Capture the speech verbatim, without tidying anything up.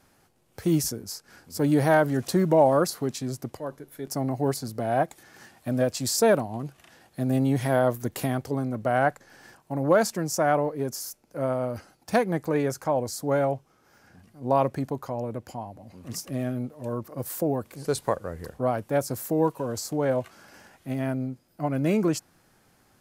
pieces. So you have your two bars, which is the part that fits on the horse's back and that you sit on, and then you have the cantle in the back. On a Western saddle, it's uh, technically it's called a swell. A lot of people call it a pommel, mm-hmm. and or a fork. It's this part right here. Right, that's a fork or a swell. And on an English